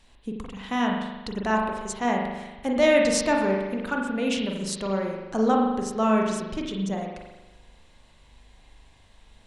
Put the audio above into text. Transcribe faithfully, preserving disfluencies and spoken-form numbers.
He put a hand to the back of his head, and there discovered, in confirmation of the story, a lump as large as a pigeon's egg.